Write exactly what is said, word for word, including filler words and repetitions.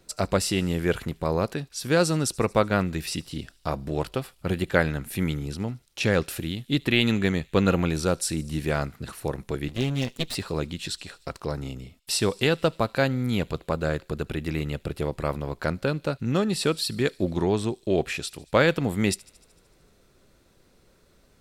Опасения Верхней Палаты связаны с пропагандой в сети абортов, радикальным феминизмом, child-free и тренингами по нормализации девиантных форм поведения и психологических отклонений. Все это пока не подпадает под определение противоправного контента, но несет в себе угрозу обществу. Поэтому вместе